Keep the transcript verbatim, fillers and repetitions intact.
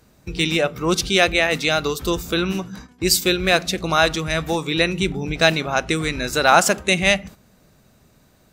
के लिए अप्रोच किया गया है। जी हाँ दोस्तों, फिल्म इस फिल्म में अक्षय कुमार जो हैं वो विलन की भूमिका निभाते हुए नजर आ सकते हैं।